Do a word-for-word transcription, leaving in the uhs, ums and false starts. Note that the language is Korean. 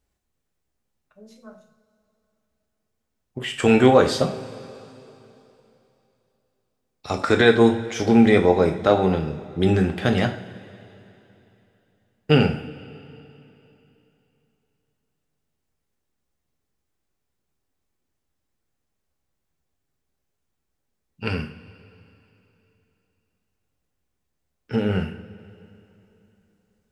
혹시 종교가 있어? 아, 그래도 죽음 뒤에 뭐가 있다고는 믿는 편이야? 응. 응. 응. 응.